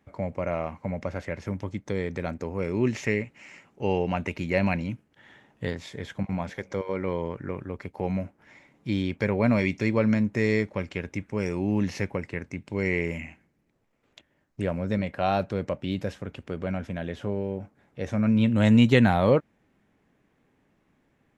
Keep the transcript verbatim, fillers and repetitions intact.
como para, como para saciarse un poquito de- del antojo de dulce o mantequilla de maní. Es, es como más que todo lo, lo, lo que como. Y, pero bueno, evito igualmente cualquier tipo de dulce, cualquier tipo de, digamos, de mecato, de papitas, porque pues bueno, al final eso, eso no, ni- no es ni llenador.